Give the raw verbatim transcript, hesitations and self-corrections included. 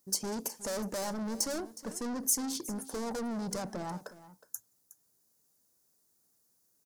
Bibliothek Wellberg-Mitte befindet sich im Forum Niederberg.